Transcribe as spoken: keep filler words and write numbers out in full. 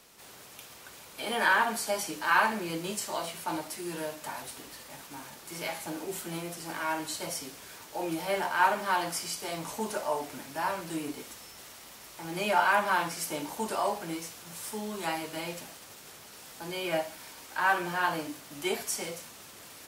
In een ademsessie adem je niet zoals je van nature thuis doet. Zeg maar. Het is echt een oefening, het is een ademsessie. Om je hele ademhalingssysteem goed te openen. Daarom doe je dit. En wanneer jouw ademhalingssysteem goed open is, dan voel jij je beter. Wanneer je ademhaling dicht zit,